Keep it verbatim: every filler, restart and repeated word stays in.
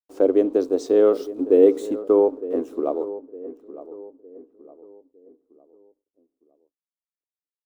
fervientes deseos de éxito en su labor.